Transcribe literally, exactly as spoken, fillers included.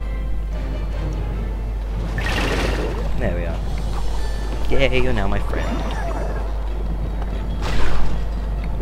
There we are. Yay, you're now my friend.